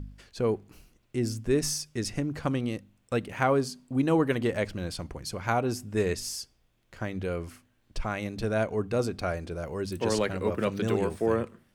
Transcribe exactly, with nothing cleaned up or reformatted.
So is this, is him coming in, like how is, we know we're going to get X-Men at some point. So how does this kind of tie into that, or does it tie into that? Or is it just or like kind of open up the door for thing? It?